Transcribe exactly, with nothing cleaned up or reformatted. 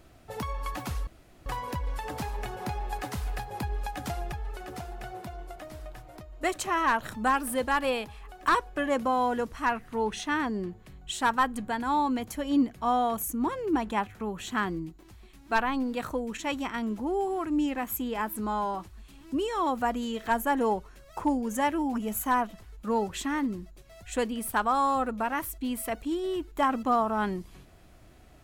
بچرخ بر زبر ابر بال و پر روشن، شود به نام تو این آسمان مگر روشن. برنگ خوشه انگور می رسی از ماه، می آوری غزل و کوزه روی سر روشن. شدی سوار بر اسبی سپید در باران،